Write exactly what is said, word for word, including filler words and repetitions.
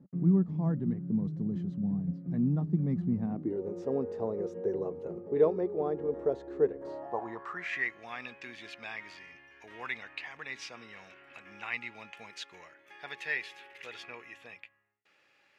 We work hard to make the most delicious wines, and nothing makes me happier than someone telling us that they love them. We don't make wine to impress critics, but we appreciate Wine Enthusiast magazine awarding our Cabernet Sauvignon a ninety-one point score. Have a taste. Let us know what you think.